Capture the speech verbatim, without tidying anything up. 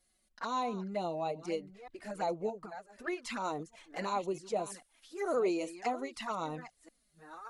I know I did, because I woke up three times and I was just furious every time.